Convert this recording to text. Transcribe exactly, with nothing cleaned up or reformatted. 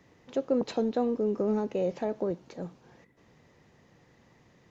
조금 전전긍긍하게 살고 있죠.